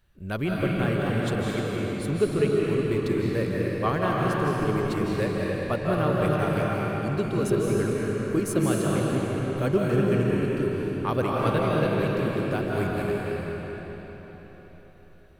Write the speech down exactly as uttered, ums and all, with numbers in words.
நவீன் பட்நாயக் அமைச்சரவையில் சுங்கத்துறைக்கு பொறுப்பேற்றிருந்த பாடா கிறிஸ்தவ பிரிவைச் சேர்ந்த பத்மநாவ் பெஹ்ராவை இந்துத்துவ சக்திகளும் குய் சமாஜ் அமைப்பும் கடும் நெருக்கடி கொடுத்து அவரை பதவி விலக வைத்து விட்டுத்தான் ஓய்ந்தனர்.